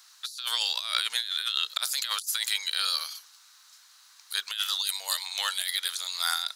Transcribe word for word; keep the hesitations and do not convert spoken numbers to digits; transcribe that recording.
several, uh, I mean, I think I was thinking, uh, admittedly more more negative than that.